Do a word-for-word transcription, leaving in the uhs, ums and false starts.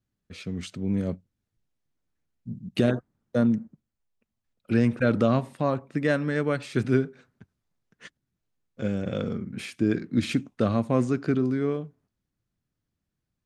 Yaşamıştı bunu yap. Gerçekten renkler daha farklı gelmeye başladı. Ee, işte ışık daha fazla kırılıyor.